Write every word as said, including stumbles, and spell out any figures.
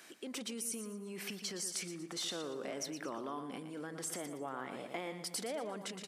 introducing new features to the show as we go along, and you'll understand why. And today I want to